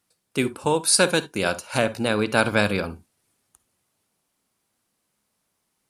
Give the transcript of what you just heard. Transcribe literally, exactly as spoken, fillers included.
Dyw pob sefydliad heb newid arferion.